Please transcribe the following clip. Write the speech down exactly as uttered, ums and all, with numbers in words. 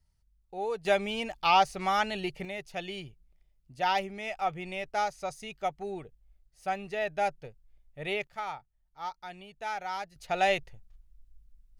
ओ ज़मीन आसमान लिखने छलीह, जाहिमे अभिनेता शशि कपूर, संजय दत्त, रेखा आ अनिता राज छलथि।